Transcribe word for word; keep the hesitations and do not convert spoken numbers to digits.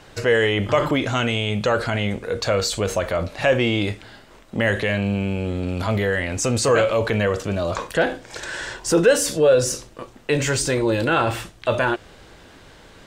It's very buckwheat honey, dark honey toast with like a heavy American, Hungarian, some sort okay. of oak in there with vanilla. Okay. So this was, interestingly enough, about